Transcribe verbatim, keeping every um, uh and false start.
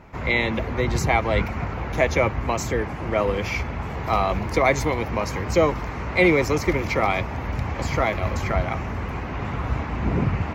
and they just have like ketchup, mustard, relish. Um, so I just went with mustard. So anyways, let's give it a try. Let's try it out. Let's try it out.